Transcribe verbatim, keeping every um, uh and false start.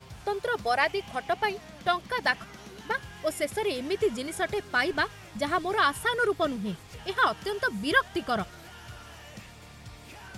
ତନ୍ତ୍ର ବରାଦି ଖଟ ପାଇଁ ଟଙ୍କା ଦାଖ ଓ ଶେଷରେ ଏମିତି ଜିନିଷଟେ ପାଇବା ଯାହା ମୋର ଆଶାନୁରୂପ ନୁହେଁ, ଏହା ଅତ୍ୟନ୍ତ ବିରକ୍ତିକର।